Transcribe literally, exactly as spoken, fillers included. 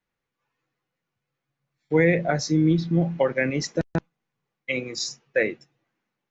Fue asimismo organista en St.